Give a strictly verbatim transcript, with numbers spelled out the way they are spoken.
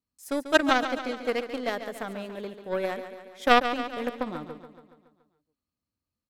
സൂപ്പർമാർക്കറ്റിൽ തിരക്കില്ലാത്ത സമയങ്ങളിൽ പോയാൽ ഷോപ്പിംഗ് എളുപ്പമാകും.